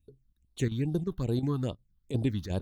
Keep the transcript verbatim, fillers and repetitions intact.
ചെയ്യണ്ടെന്ന് പറയുമോ എന്നാ എന്റെ വിചാരം.